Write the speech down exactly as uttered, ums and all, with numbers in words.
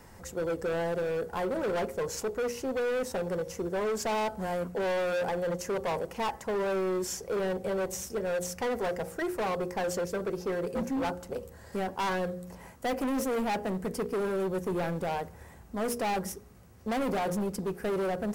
Looks really good. Or I really like those slippers she wears, so I'm going to chew those up. Right. Or I'm going to chew up all the cat toys. And, and it's, you know, it's kind of like a free-for-all because there's nobody here to interrupt mm-hmm. me. Yeah. Um, that can easily happen, particularly with a young dog. Most dogs, many dogs need to be crated up until